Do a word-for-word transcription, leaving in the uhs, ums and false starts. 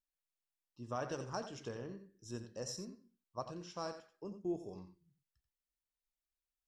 Die weiteren Haltestellen sind Essen, Wattenscheid und Bochum.